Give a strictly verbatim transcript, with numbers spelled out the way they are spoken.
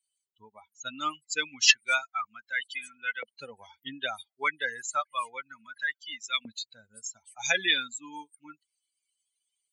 to ba. Sannan sai mu shiga a matakin ladabtarwa, inda wanda ya saba wannan mataki za mu ci tararsa. A hali yanzu mun